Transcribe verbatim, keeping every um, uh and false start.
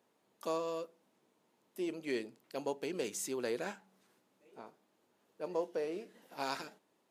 個店員有冇俾微笑你咧？啊，有冇俾啊